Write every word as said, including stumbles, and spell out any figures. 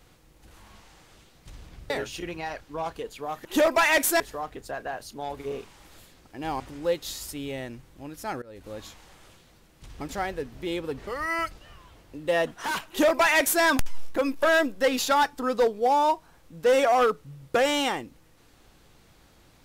They're shooting at rockets. Rockets. Killed by X M. Rockets at that small gate. I know. Glitch C N. Well, it's not really a glitch. I'm trying to be able to. Dead. Ha! Killed by X M. Confirmed. They shot through the wall. They are banned.